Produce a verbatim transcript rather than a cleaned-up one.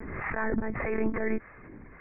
Start by saving thirty.